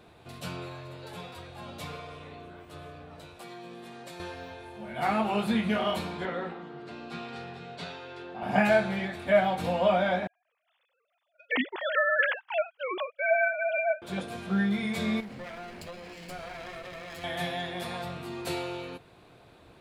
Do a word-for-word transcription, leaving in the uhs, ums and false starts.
When I was a young girl, I had me a cowboy, just a free man.